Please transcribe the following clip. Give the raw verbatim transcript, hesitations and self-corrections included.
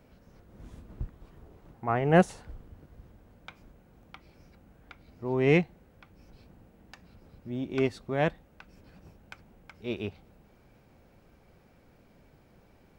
minus rho A V A square A A.